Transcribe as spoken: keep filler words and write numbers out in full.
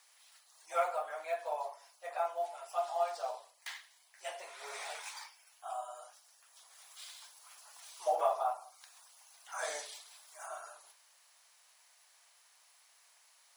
如果咁樣一個一間屋啊分開就一定會係誒冇辦法係誒